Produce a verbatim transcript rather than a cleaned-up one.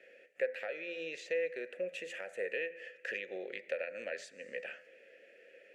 그러니까 다윗의 그 통치 자세를 그리고 있다라는 말씀입니다.